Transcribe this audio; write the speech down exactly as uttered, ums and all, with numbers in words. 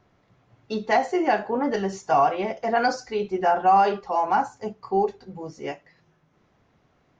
I testi di alcune delle storie erano scritti da Roy Thomas e Kurt Busiek.